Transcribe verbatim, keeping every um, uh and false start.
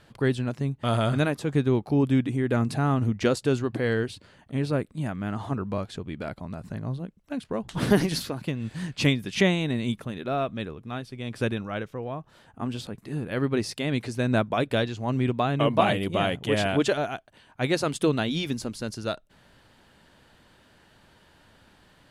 upgrades or nothing. Uh-huh. And then I took it to a cool dude here downtown who just does repairs. And he's like, yeah, man, a hundred bucks, he'll be back on that thing. I was like, thanks, bro. He just fucking changed the chain and he cleaned it up, made it look nice again because I didn't ride it for a while. I'm just like, dude, everybody's scamming because then that bike guy just wanted me to buy a new oh, bike. Buy a new yeah, bike, which, yeah. Which I, I guess I'm still naive in some senses. I,